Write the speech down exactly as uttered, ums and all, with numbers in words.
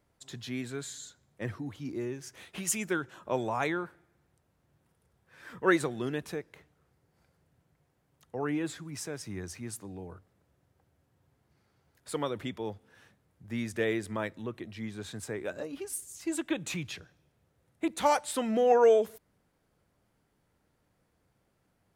to Jesus and who he is, he's either a liar, or he's a lunatic, or he is who he says he is. He is the Lord. Some other people these days might look at Jesus and say, he's, he's a good teacher. He taught some moral